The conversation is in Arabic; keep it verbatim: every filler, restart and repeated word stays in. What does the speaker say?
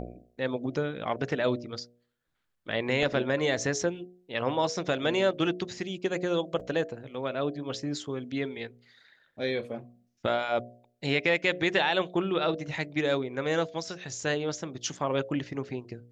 هي موجوده عربيه الاودي مثلا، مع ان هي في المانيا اساسا. يعني هم اصلا في المانيا دول التوب ثلاثة كده كده، اكبر ثلاثه اللي هو الاودي ومرسيدس والبي ام يعني. ايوه فاهم. فهي كده كده بقية العالم كله اودي، دي حاجه كبيره قوي. انما هنا في مصر تحسها ايه، مثلا بتشوف عربيه كل فين وفين كده.